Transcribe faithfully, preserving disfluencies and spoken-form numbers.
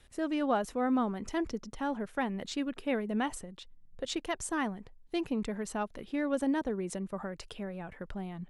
Sylvia was for a moment tempted to tell her friend that she would carry the message, but she kept silent, thinking to herself that here was another reason for her to carry out her plan.